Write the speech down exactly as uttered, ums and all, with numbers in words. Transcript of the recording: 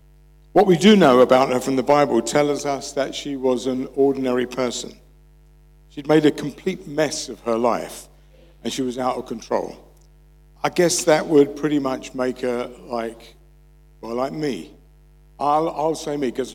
What we do know about her from the Bible tells us that she was an ordinary person. She'd made a complete mess of her life, and she was out of control. I guess that would pretty much make her like, well, like me. I'll, I'll say me, because